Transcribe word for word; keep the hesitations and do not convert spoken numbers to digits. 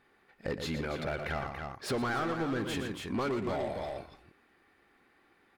at gmail dot com. So my honorable mention, Moneyball.